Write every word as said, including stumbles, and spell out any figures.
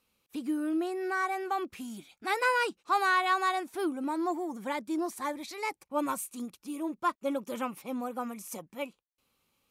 Figuren min er en vampyr. Nei, nei, nei, han er, han er en fuglemann med hodet fra et dinosaurskjelett, og han har stinkt i rumpa. Den lukter som fem år gammel søppel.